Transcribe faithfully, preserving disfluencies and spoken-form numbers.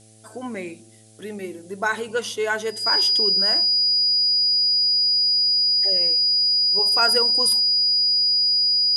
Comer. Primeiro, de barriga cheia a gente faz tudo, né? É. Vou fazer um cuscuz